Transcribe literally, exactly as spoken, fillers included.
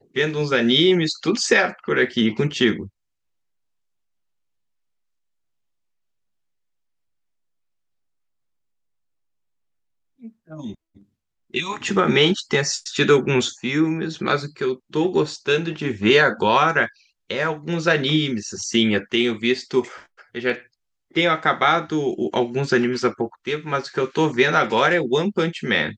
vendo uns animes, tudo certo por aqui, e contigo. Então, eu ultimamente tenho assistido alguns filmes, mas o que eu tô gostando de ver agora é alguns animes, assim, eu tenho visto, eu já tenho acabado o- alguns animes há pouco tempo, mas o que eu tô vendo agora é One Punch Man.